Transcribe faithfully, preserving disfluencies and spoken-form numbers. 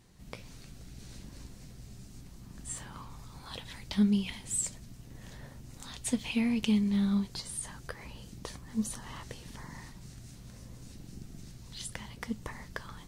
Okay. So a lot of her tummy has lots of hair again now, which is so great. I'm so happy for her. She's got a good perk going.